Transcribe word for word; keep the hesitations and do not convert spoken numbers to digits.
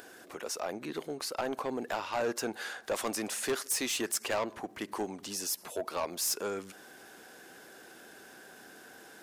für das Eingliederungseinkommen erhalten. Davon sind vierzig jetzt Kernpublikum dieses Programms.